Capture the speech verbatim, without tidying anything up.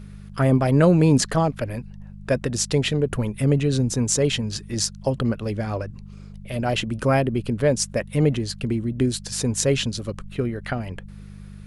I am by no means confident that the distinction between images and sensations is ultimately valid, and I should be glad to be convinced that images can be reduced to sensations of a peculiar kind.